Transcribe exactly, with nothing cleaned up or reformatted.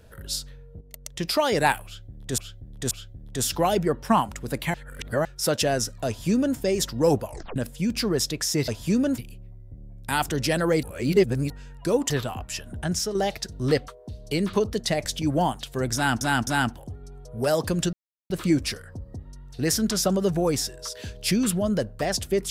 To try it out, des des describe your prompt with a character such as a human-faced robot in a futuristic city. A human. After generating, go to the option and select lip. Input the text you want. For example, welcome to the future. Listen to some of the voices. Choose one that best fits